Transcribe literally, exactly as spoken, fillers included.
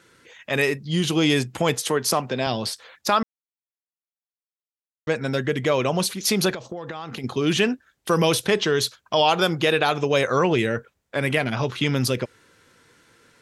And it usually is points towards something else. Tommy, and then they're good to go. It almost seems like a foregone conclusion for most pitchers. A lot of them get it out of the way earlier. And again, I hope humans like